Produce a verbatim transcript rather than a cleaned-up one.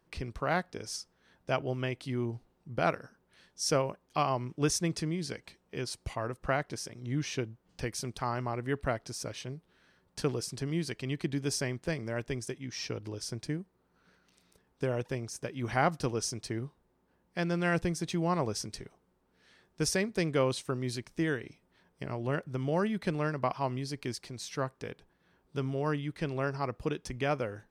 can practice that will make you better. So um, listening to music is part of practicing. You should take some time out of your practice session to listen to music. And you could do the same thing. There are things that you should listen to. There are things that you have to listen to. And then there are things that you want to listen to. The same thing goes for music theory. You know, learn, the more you can learn about how music is constructed, the more you can learn how to put it together